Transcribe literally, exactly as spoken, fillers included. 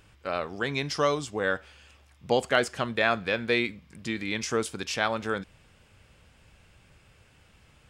uh, ring intros where both guys come down, then they do the intros for the challenger. And